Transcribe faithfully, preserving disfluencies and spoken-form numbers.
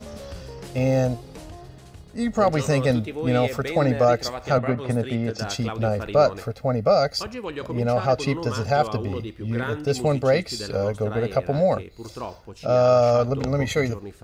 And you're probably thinking, you know, for twenty bucks, how good can it be? It's a cheap knife. But for twenty bucks, you know, how cheap does it have to be? You, if this one breaks, uh, go get a couple more. Uh, let, me, let me show you the